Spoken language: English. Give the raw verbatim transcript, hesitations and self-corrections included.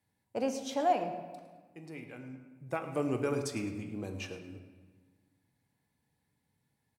It is chilling. Indeed, and that vulnerability that you mentioned,